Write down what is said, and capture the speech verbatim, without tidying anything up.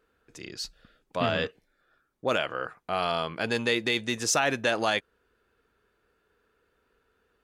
these, but mm. whatever. Um, and then they, they, they decided that like,